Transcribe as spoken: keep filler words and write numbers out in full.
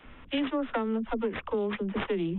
These were from the public schools of the city.